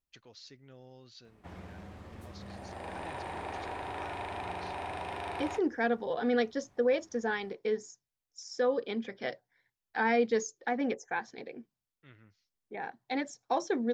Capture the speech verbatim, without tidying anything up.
electrical signals and it's incredible. I mean, like, just the way it's designed is so intricate. I just I think it's fascinating. Mm-hmm. Yeah, and it's also re